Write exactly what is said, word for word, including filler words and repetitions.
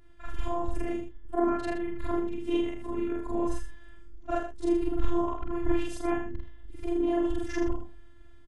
Holiday, for our dinner come convenient for your course, but taking heart, my precious friend, you think me out of trouble.